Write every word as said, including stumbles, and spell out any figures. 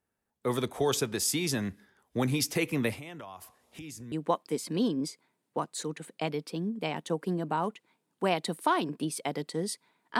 over the course of the season, when he's taking the handoff, he's... What this means, what sort of editing they are talking about, where to find these editors,